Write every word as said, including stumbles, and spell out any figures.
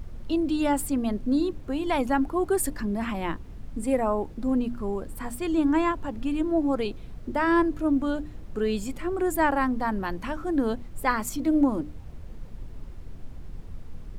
India सिमेन्टनि बै लाइजामखौ गोसोखांनो हाया, जेराव ध'नीखौ सासे लेङाइ आफादगिरि महरै दानफ्रोमबो ब्रैजिथाम रोजा रां दान बान्था होनो जासिदोंमोन।